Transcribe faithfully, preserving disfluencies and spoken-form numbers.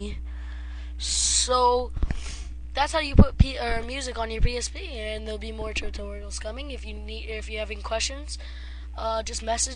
So that's how you put P or music on your P S P, and there'll be more tutorials coming. If you need, if you have any questions, uh, just message